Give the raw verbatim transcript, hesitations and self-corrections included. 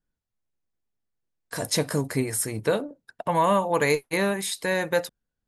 Ka- Çakıl kıyısıydı. Ama oraya işte